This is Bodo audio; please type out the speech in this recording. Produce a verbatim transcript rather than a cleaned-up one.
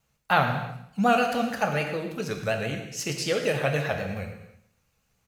आं माराथन खारनायखौ फोजोबनानै सेथिआव देरहानो हादोंमोन।